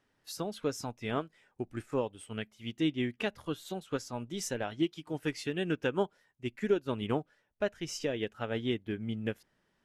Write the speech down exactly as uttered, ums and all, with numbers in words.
cent soixante et un. Au plus fort de son activité, il y a eu quatre cent soixante-dix salariés qui confectionnaient notamment des culottes en nylon. Patricia y a travaillé de mille neuf cents